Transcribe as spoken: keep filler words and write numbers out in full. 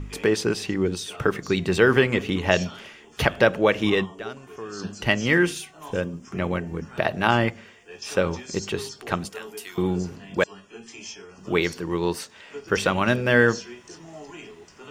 basis, he was perfectly deserving. If he had kept up what he had done for ten years, then no one would bat an eye. So it just comes down to whether waive the rules for someone. And there